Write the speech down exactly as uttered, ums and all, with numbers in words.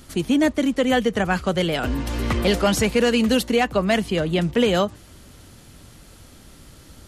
Oficina Territorial de Trabajo de León. El consejero de Industria, Comercio y Empleo